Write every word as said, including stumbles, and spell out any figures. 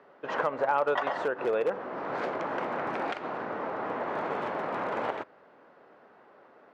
which comes out of the circulator.